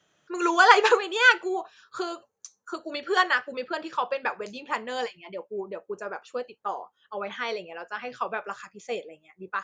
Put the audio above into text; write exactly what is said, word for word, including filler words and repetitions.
มึงรู้อะไรบ้างไหมเนี่ยกูคือคือกูมีเพื่อนนะกูมีเพื่อนที่เขาเป็นแบบ wedding planner อะไรเงี้ยเดี๋ยวกูเดี๋ยวกูจะแบบช่วยติดต่อเอาไว้ให้อะไรเงี้ยแล้วจะให้เขาแบบราคาพิเศษอะไรเงี้ยดีปะ